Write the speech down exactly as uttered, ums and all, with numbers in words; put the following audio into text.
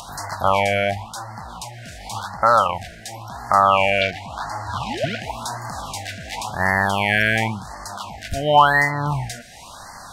Uh, oh. Uh, and boing.